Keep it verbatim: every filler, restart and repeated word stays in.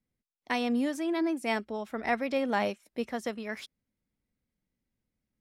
I am using an example from everyday life because of your